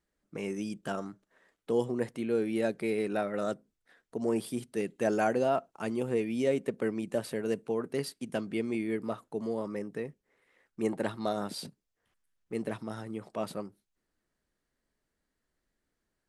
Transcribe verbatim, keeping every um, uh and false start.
meditan. Todo es un estilo de vida que la verdad, como dijiste, te alarga años de vida y te permite hacer deportes y también vivir más cómodamente mientras más, mientras más años pasan.